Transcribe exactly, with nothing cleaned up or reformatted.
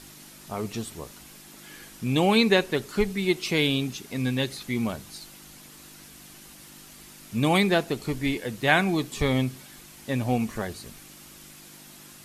I would just look. Knowing that there could be a change in the next few months. Knowing that there could be a downward turn in home pricing.